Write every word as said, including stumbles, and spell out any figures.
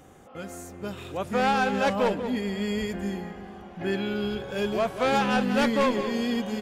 وفاء لكم وفاء لكم